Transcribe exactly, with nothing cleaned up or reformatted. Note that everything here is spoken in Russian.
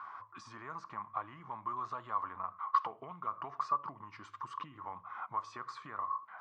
Зеленским Алиевым было заявлено, что он готов к сотрудничеству с Киевом во всех сферах.